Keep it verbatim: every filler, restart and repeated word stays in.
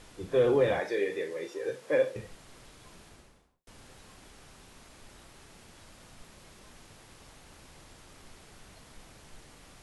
你对未来就有点危险了。